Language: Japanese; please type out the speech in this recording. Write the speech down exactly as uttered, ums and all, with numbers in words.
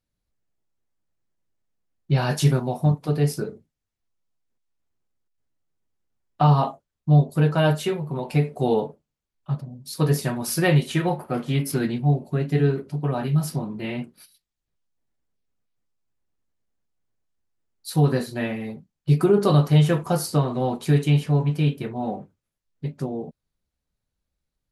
いやー、自分も本当です。あー、もうこれから中国も結構、あの、そうですね、もうすでに中国が技術日本を超えてるところありますもんね。そうですね。リクルートの転職活動の求人票を見ていても、えっと、